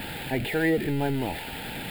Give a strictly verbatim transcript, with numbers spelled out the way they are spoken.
I carry it in my mouth.